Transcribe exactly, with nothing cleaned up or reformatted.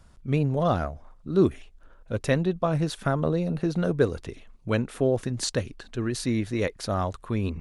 Meanwhile, Louis, attended by his family and his nobility, went forth in state to receive the exiled queen.